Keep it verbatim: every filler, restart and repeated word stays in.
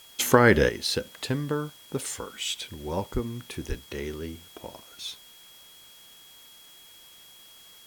Friday, September the first. Welcome to the Daily Pause.